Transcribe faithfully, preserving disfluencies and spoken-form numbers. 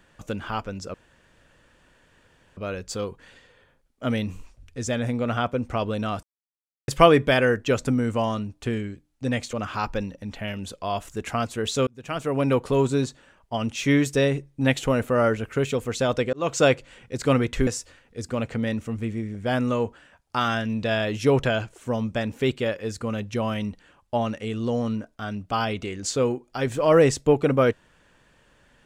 nothing happens about it. So, I mean, is anything going to happen? Probably not. It's probably better just to move on to the next one to happen in terms of the transfer. So the transfer window closes on Tuesday. Next twenty-four hours are crucial for Celtic. It looks like it's going to be two. Is going to come in from V V V Venlo, and uh, Jota from Benfica is going to join on a loan and buy deal. So I've already spoken about